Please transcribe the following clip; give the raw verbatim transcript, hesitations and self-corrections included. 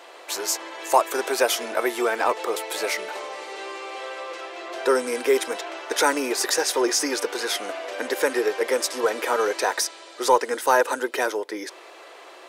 fought for the possession of a U N outpost position. During the engagement, the Chinese successfully seized the position and defended it against U N counterattacks, resulting in five hundred casualties.